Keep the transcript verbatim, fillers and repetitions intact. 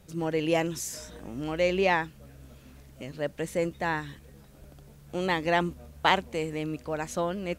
Morelianos, Morelia eh, representa una gran parte de mi corazón.